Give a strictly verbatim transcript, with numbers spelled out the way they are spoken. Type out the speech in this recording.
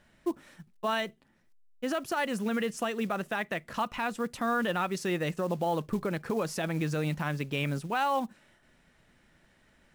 but his upside is limited slightly by the fact that Kupp has returned, and obviously they throw the ball to Puka Nacua seven gazillion times a game as well.